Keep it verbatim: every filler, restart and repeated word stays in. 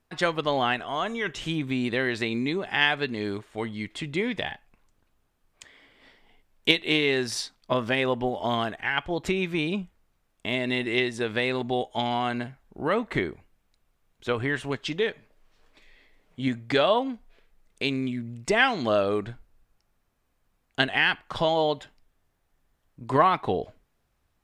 over the line on your T V, there is a new avenue for you to do that. It is available on Apple T V and it is available on Roku. So here's what you do. You go and you download an app called Grokkle.